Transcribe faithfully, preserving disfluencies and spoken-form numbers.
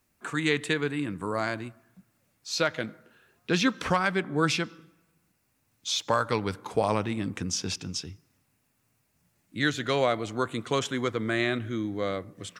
creativity and variety? Second, does your private worship sparkle with quality and consistency? Years ago, I was working closely with a man who uh, was